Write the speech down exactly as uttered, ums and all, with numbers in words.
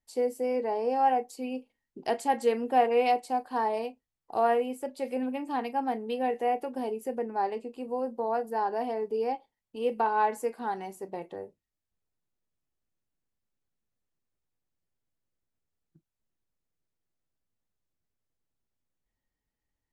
अच्छे से रहे और अच्छी अच्छा जिम करे, अच्छा खाए। और ये सब चिकन विकन खाने का मन भी करता है तो घर ही से बनवा ले, क्योंकि वो बहुत ज्यादा हेल्दी है ये बाहर से खाने से बेटर।